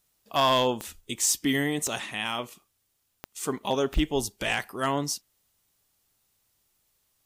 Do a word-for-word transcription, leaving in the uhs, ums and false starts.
of experience I have from other people's backgrounds